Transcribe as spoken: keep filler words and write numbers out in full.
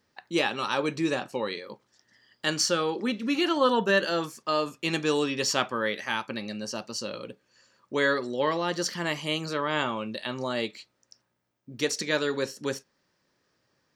Yeah, no, I would do that for you. And so we we get a little bit of, of inability to separate happening in this episode, where Lorelai just kind of hangs around and, like, gets together with, with